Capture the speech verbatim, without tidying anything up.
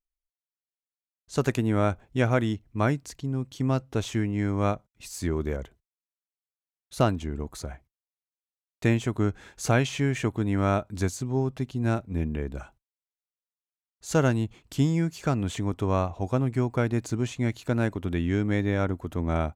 佐竹にはやはり毎月の決まった収入は必要である。さんじゅうろくさい。転職、再就職には絶望的な年齢だ。さらに金融機関の仕事は他の業界で潰しが効かないことで有名であることが